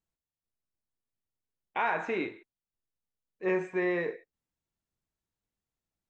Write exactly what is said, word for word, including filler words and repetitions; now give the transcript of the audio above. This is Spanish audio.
Ah, sí. Este,